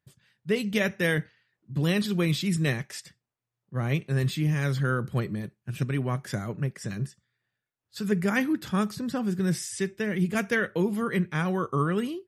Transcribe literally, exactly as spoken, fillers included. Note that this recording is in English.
They get there. Blanche is waiting. She's next, right? And then she has her appointment and somebody walks out. Makes sense. So the guy who talks to himself is going to sit there. He got there over an hour early.